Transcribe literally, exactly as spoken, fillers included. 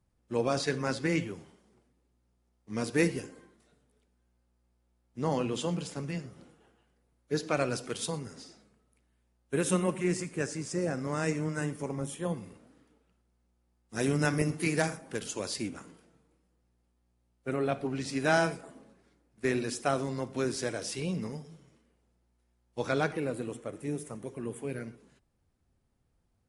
lo va a hacer más bello, más bella. No, los hombres también. Es para las personas. Pero eso no quiere decir que así sea, no hay una información. Hay una mentira persuasiva. Pero la publicidad del Estado no puede ser así, ¿no? Ojalá que las de los partidos tampoco lo fueran.